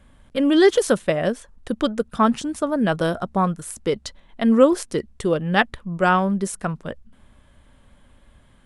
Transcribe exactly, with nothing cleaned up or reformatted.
In religious affairs, to put the conscience of another upon the spit and roast it to a nut-brown discomfort.